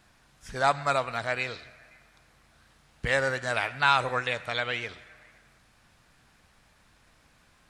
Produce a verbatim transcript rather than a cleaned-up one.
சிதம்பரம் நகரில் பேரறிஞர் அண்ணா அவர்களுடைய தலைமையில்